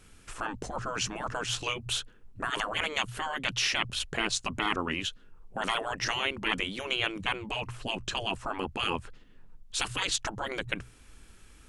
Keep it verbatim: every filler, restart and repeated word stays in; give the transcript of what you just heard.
From Porter's mortar sloops, nor the running of Farragut ships past the batteries, where they were joined by the Union gunboat flotilla from above, sufficed to bring the Confederates